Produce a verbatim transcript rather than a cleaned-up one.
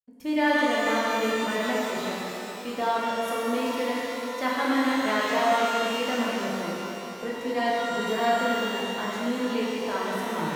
പൃഥ്വിരാജ് രണ്ടാമന്റെ മരണശേഷം പിതാവ് സോമേശ്വരൻ ചഹമന രാജാവായി കിരീടമണിഞ്ഞപ്പോൾ പൃഥ്വിരാജ് ഗുജറാത്തിൽ നിന്ന് അജ്മീറിലേക്ക് താമസമാക്കി.